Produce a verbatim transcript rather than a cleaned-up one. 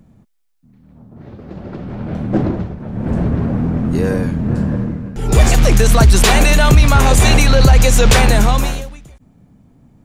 Yeah. What you think this life just landed on me? My whole city look like it's abandoned, homie.